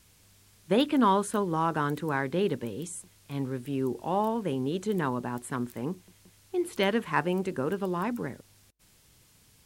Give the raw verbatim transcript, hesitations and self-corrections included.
They can also log on to our database and review all they need to know about something instead of having to go to the library.